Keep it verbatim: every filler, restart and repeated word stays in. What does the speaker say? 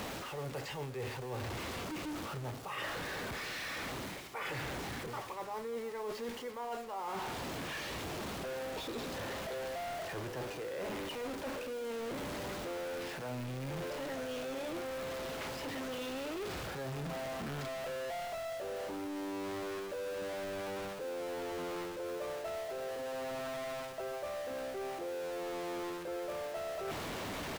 하루만 딱 참으면 돼. 하루만. 하루만 빵. 빵. 아빠가 남의 일이라고 저렇게 망한다. 잘 부탁해. 잘 부탁해. 사랑해. 사랑해. 사랑해. 사랑해. 응.